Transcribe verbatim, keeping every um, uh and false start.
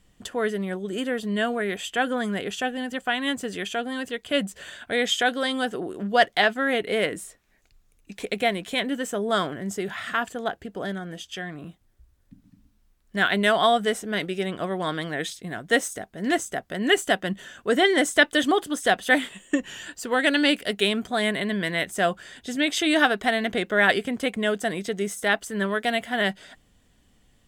mentors and your leaders know where you're struggling, that you're struggling with your finances, you're struggling with your kids, or you're struggling with whatever it is. Again, you can't do this alone, and so you have to let people in on this journey. Now, I know all of this might be getting overwhelming. There's, you know, this step and this step and this step, and within this step, there's multiple steps, right? So we're going to make a game plan in a minute. So just make sure you have a pen and a paper out. You can take notes on each of these steps, and then we're going to kind of